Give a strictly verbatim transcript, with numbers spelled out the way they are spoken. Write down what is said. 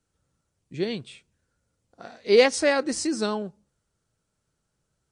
Gente, essa é a decisão.